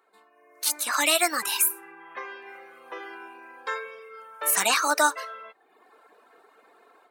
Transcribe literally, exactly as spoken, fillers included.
聞き惚れるのです。それほど